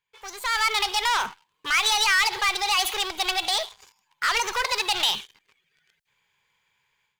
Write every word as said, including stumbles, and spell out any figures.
புதுசாவா நினைக்கணும். மரியாதை ஆளுக்கு பாதி பேர் ஐஸ்கிரீம் தின்னு கட்டி அவளுக்கு கொடுத்துட்டு தின்னு.